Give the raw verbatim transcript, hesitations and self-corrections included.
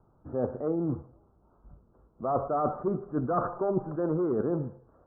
vers één, waar staat, ziet, de dag komt den Heere,